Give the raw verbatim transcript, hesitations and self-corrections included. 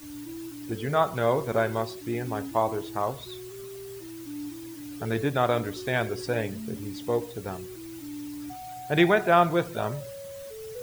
Did you not know that I must be in my Father's house?" And they did not understand the saying that he spoke to them. And he went down with them,